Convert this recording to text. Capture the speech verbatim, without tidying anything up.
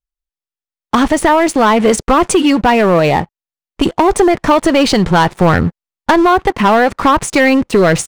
Office Hours Live is brought to you by Aroya, the ultimate cultivation platform. Unlock the power of crop steering through our